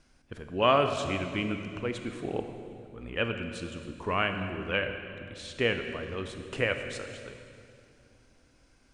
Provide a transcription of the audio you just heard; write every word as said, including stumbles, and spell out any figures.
If it was, he'd have been at the place before, when the evidences of the crime were there to be stared at by those who care for such things.